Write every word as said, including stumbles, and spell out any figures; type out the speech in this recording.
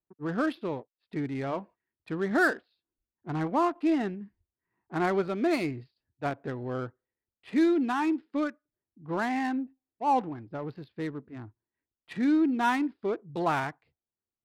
rehearsal studio to rehearse. And I walk in, and I was amazed that there were two nine-foot grand Baldwins. That was his favorite piano. Two nine-foot black